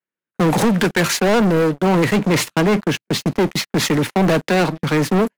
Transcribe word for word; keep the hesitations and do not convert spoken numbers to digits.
un groupe de personnes, dont Éric Mestralet, que je peux citer puisque c'est le fondateur du réseau,